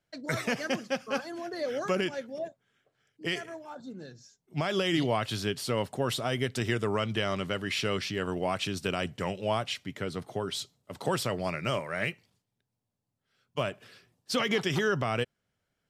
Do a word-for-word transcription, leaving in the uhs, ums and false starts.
Like, what? Like, everyone's crying one day at work. But it, like, what? It, never watching this. My lady watches it, so of course I get to hear the rundown of every show she ever watches that I don't watch because of course, of course I want to know, right? But so I get to hear about it.